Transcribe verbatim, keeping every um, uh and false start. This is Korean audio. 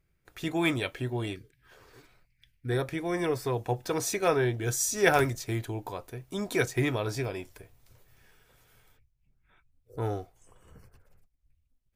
피고인이야, 피고인. 내가 피고인으로서 법정 시간을 몇 시에 하는 게 제일 좋을 것 같아? 인기가 제일 많은 시간이 있대. 어.